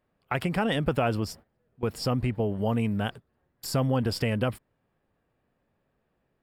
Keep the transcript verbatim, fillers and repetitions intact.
I can kind of empathize with with some people wanting that someone to stand up.